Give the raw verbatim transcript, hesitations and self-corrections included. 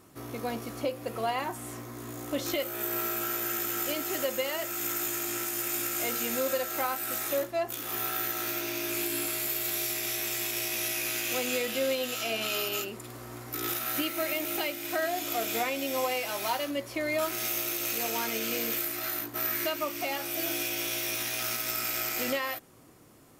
You're going to take the glass, push it into the bit as you move it across the surface. When you're doing a deeper inside curve or grinding away a lot of material, you'll want to use several passes. Do not